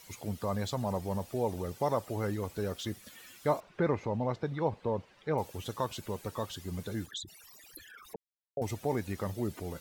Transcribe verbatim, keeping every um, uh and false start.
eduskuntaan ja samana vuonna puolueen varapuheenjohtajaksi ja perussuomalaisten johtoon elokuussa kaksituhattakaksikymmentäyksi. Nousu politiikan huipulle